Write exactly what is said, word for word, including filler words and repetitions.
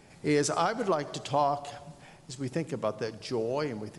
is I would like to talk, as we think about that joy and we think